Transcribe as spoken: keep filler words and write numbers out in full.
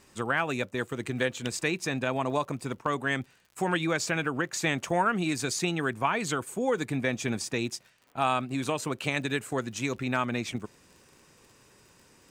There's a rally up there for the Convention of States, and I want to welcome to the program former U S Senator Rick Santorum. He is a senior advisor for the Convention of States. Um, he was also a candidate for the G O P nomination for